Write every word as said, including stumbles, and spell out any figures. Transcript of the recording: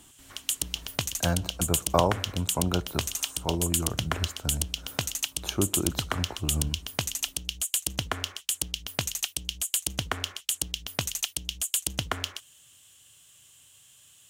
And above all, don't forget to follow your destiny through to its conclusion.